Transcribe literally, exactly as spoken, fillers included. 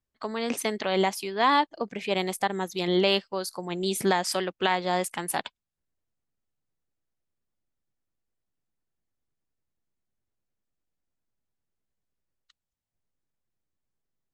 como en el centro de la ciudad o prefieren estar más bien lejos, como en islas, solo playa, descansar?